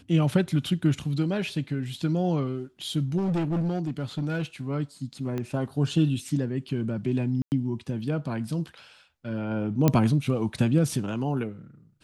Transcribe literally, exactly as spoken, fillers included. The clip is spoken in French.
Et en fait, le truc que je trouve dommage, c'est que justement, euh, ce bon déroulement des personnages, tu vois, qui, qui m'avait fait accrocher, du style avec euh, bah, Bellamy ou Octavia, par exemple. Euh, moi, par exemple, tu vois, Octavia, c'est vraiment le,